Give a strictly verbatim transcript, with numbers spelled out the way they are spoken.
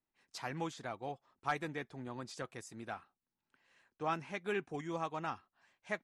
잘못이라고 바이든 대통령은 지적했습니다. 또한 핵을 보유하거나 핵